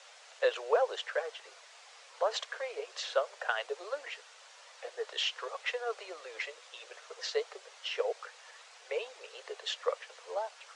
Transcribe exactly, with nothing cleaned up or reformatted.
as well as tragedy, must create some kind of illusion, and the destruction of the illusion, even for the sake of a joke, may mean the destruction of the laughter.